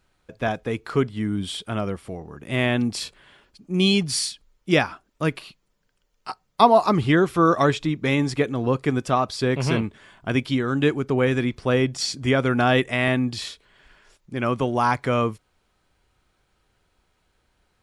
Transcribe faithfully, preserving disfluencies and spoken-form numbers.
that they could use another forward and needs, yeah, like I'm I'm here for Arshdeep Bains getting a look in the top six, mm-hmm. and I think he earned it with the way that he played the other night, and you know the lack of